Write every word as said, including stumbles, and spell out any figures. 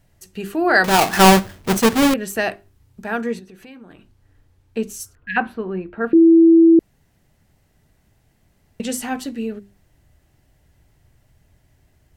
before about how it's okay to set boundaries with your family. It's absolutely perfect. You just have to be